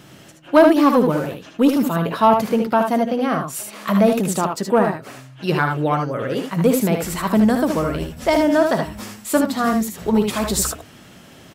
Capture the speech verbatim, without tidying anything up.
When we have a worry, we can find it hard to think about anything else, and they can start to grow. You have one worry, and this makes us have another worry, then another. Sometimes when we try to